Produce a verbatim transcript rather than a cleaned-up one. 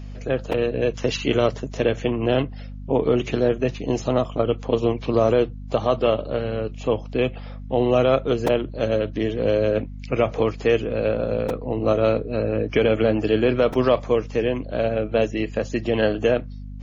Təşkilatı tərəfindən o ölkələrdəki insan haqları pozuntuları daha da e, çoxdur. Onlara özəl e, bir e, raporter e, onlara e, görevlendirilir və bu raporterin e, vəzifəsi genəldə